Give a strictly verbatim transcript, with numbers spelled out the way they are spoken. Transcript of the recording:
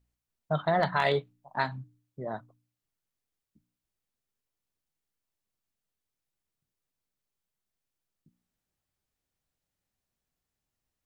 nó khá là hay ăn. Dạ.